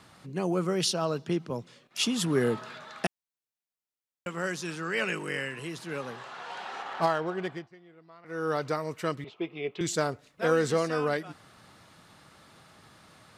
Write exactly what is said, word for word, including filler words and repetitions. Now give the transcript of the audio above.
No, we're very solid people. She's weird. Of hers is really weird. He's really. All right, we're going to continue to monitor uh, Donald Trump. He's speaking in Tucson, Arizona right now.